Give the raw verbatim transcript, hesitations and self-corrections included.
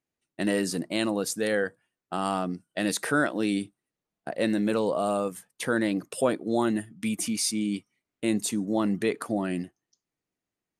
and is an analyst there, um, and is currently in the middle of turning zero point one B T C into one Bitcoin.